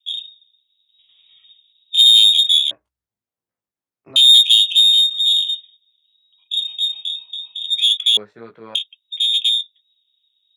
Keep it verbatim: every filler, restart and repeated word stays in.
お仕事は